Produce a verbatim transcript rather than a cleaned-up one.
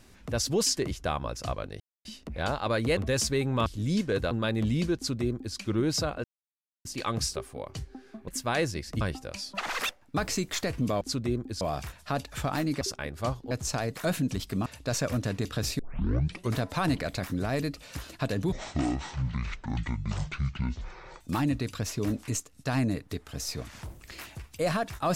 Das wusste ich damals aber nicht. Ja, aber jetzt, deswegen mache ich Liebe, dann meine Liebe zu dem ist größer als die Angst davor. Und jetzt weiß ich's, ich mache ich das. Maxi Stettenbauer zu dem ist hat vor einiger einfach Zeit öffentlich gemacht, dass er unter Depressionen, unter Panikattacken leidet, hat ein Buch veröffentlicht unter dem Titel Meine Depression ist deine Depression. Er hat aus